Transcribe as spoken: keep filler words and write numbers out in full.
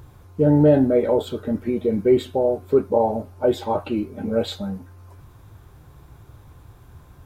Young men may also compete in baseball, football, ice hockey, and wrestling.